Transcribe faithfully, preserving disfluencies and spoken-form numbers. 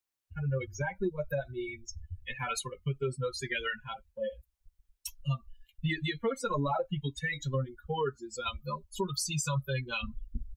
kind of know exactly what that means and how to sort of put those notes together and how to play it. Um, the, the approach that a lot of people take to learning chords is um, they'll sort of see something um,